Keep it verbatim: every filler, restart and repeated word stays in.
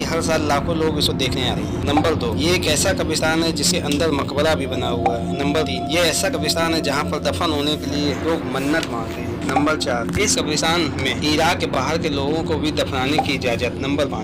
हर साल लाखों लोग इसको देखने आ रहे हैं। नंबर दो, ये एक ऐसा कब्रिस्तान है जिसके अंदर मकबरा भी बना हुआ है। नंबर तीन, ये ऐसा कब्रिस्तान है जहाँ पर दफन होने के लिए लोग मन्नत मांगते हैं। नंबर चार, इस कब्रिस्तान में इराक के बाहर के लोगों को भी दफनाने की इजाजत। नंबर पाँच,